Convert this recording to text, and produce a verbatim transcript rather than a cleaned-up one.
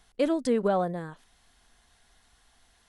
It'll do well enough.